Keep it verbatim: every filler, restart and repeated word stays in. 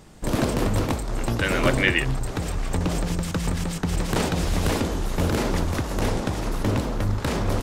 Standing there like an idiot.